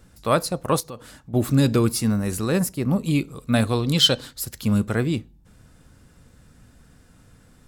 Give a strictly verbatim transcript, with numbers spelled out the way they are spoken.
ситуація, просто був недооцінений Зеленський, ну і найголовніше, все-таки ми праві.